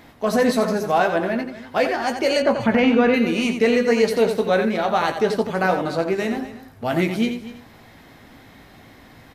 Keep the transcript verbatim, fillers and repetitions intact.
कसरी सक्सेस भयो भने भने हैन त्यसले त फटाइ गरे नि, त्यसले त यस्तो यस्तो गरे नि, अब त्यस्तो फटा हुन सकिदैन भने कि